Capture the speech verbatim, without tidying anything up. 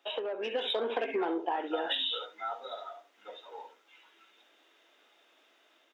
La seva vida són fragmentàries.